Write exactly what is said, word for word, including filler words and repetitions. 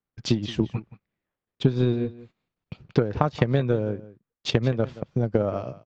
技术，就是对它前面的前面的那个